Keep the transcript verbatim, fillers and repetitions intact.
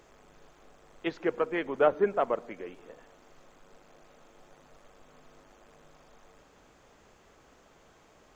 इसके प्रति एक उदासीनता बरती गई है।